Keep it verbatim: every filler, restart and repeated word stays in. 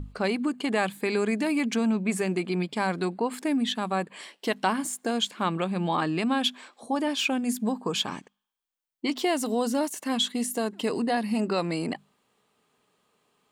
کایی بود که در فلوریدای جنوبی زندگی می کرد و گفته می شود که قصد داشت همراه معلمش خودش را نیز بکشد. یکی از قضات تشخیص داد که او در هنگام این